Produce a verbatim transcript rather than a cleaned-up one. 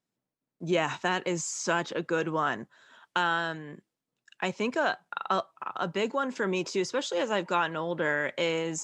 Yeah, that is such a good one. Um, I think a a a big one for me too, especially as I've gotten older, is